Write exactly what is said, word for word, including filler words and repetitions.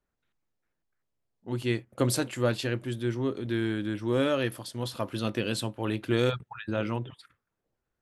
Ok, comme ça tu vas attirer plus de joueurs, de, de joueurs et forcément ce sera plus intéressant pour les clubs, pour les agents, tout ça.